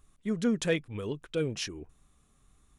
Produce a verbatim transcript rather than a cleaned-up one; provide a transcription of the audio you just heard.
You do take milk, don't you?